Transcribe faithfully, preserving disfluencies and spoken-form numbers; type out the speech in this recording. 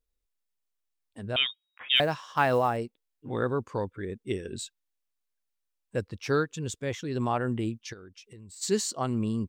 And then try to highlight, wherever appropriate, is that the church, and especially the modern day church, insists on being